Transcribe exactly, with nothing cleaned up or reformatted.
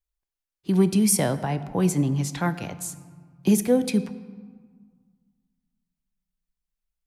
He would do so by poisoning his targets. His go-to